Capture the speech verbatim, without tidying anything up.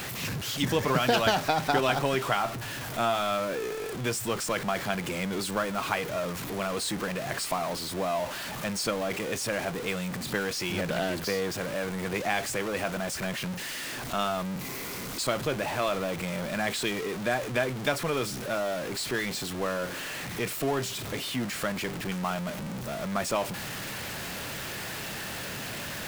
You flip it around, you're like, you're like, holy crap, uh, this looks like my kind of game. It was right in the height of when I was super into X-Files as well, and so like it started to have the alien conspiracy, had the Daves, had everything, the X. They really had the nice connection. Um, so I played the hell out of that game, and actually it, that that that's one of those uh, experiences where it forged a huge friendship between my, my uh, myself.